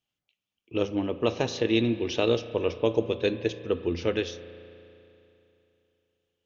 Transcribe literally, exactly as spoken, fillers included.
Los monoplazas serían impulsados por los poco potentes propulsores